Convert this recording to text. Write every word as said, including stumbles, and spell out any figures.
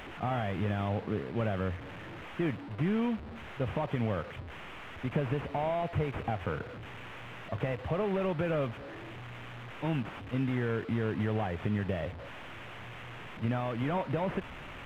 Alright, you know, whatever. Dude, do the fucking work. Because this all takes effort. Okay? Put a little bit of oomph into your, your, your life, in your day. You know, you don't, don't sit